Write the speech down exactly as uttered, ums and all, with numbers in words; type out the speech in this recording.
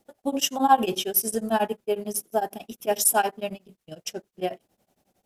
konuşmalar geçiyor. Sizin verdikleriniz zaten ihtiyaç sahiplerine gitmiyor. Çöple